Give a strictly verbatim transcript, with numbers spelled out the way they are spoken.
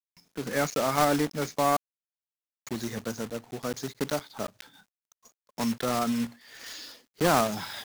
das erste Aha-Erlebnis war, wo ich ja besser berg hoch, als ich gedacht habe. Und dann, ja,